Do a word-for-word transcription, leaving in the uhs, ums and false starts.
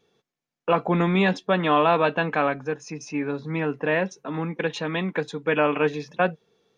L'economia espanyola va tancar l'exercici dos mil tres amb un creixement que supera el registrat